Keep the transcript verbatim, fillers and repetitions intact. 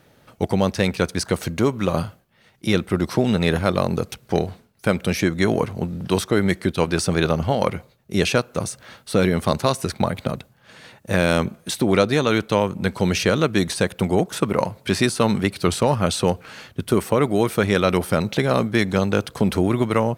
Och om man tänker att vi ska fördubbla elproduktionen i det här landet på femton till tjugo år, och då ska ju mycket av det som vi redan har ersättas, så är det ju en fantastisk marknad. Eh, stora delar av den kommersiella byggsektorn går också bra. Precis som Viktor sa här, så det tuffare går för hela det offentliga byggandet, kontor går bra,